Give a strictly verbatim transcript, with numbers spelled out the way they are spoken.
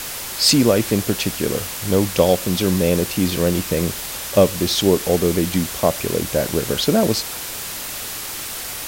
sea life in particular. No dolphins or manatees or anything of this sort, although they do populate that river. So that was